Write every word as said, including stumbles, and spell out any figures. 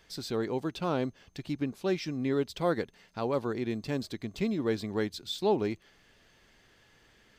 necessary over time to keep inflation near its target. However, it intends to continue raising rates slowly